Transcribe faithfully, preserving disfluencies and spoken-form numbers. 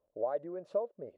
Why do you insult me?